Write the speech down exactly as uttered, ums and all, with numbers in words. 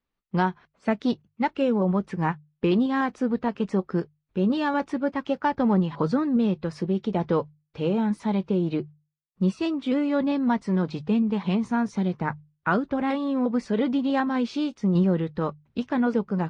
が、先、名形を持つが、ベニヤアツブタケ属、ベニヤワツブタケ科ともに保存名とすべきだと提案されている。にせんじゅうよねん末の時点で編纂されたアウトライン・オブ・ソルディリア・マイ・シーツによると、以下の属が